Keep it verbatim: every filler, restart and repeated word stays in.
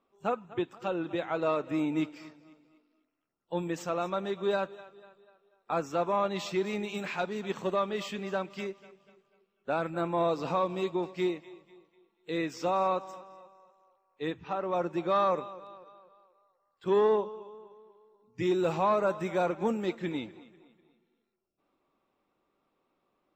ثبت قلبی علی دینک. ام سلمه میگوید از زبان شیرین این حبیب خدا میشنیدم که در نمازها میگو که ای ذات، ای پروردگار، تو دلها را دیگرگون میکنی.